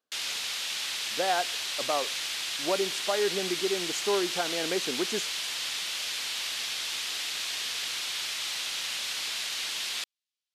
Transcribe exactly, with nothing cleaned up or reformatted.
that about what inspired him to get into storytime animation, which is